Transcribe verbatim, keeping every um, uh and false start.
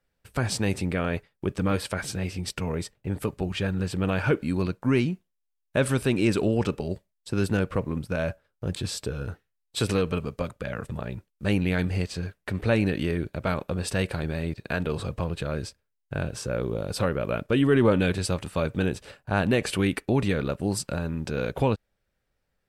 fascinating guy with the most fascinating stories in football journalism, and I hope you will agree. Everything is audible, so there's no problems there. I just, uh, just a little bit of a bugbear of mine. Mainly, I'm here to complain at you about a mistake I made and also apologise. Uh, so, uh, sorry about that. But you really won't notice after five minutes. Uh, next week, audio levels and uh, quality.